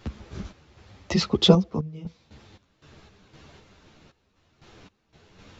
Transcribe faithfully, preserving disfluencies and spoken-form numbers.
Ты скучал по мне.